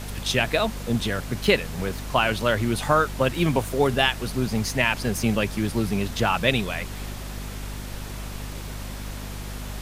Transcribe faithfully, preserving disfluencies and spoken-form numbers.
Pacheco and Jerick McKinnon. With Clyde Edwards-Helaire, he was hurt, but even before that was losing snaps, and it seemed like he was losing his job anyway.